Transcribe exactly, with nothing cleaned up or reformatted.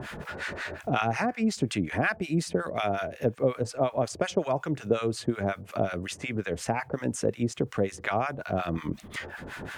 Uh, happy Easter to you. Happy Easter. Uh, a, a special welcome to those who have uh, received their sacraments at Easter. Praise God. Um,